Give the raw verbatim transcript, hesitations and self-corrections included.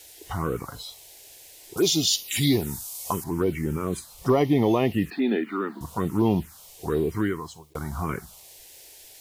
paradise. "This is Cian," Uncle Reggie announced, dragging a lanky teenager into the front room where the three of us were getting high.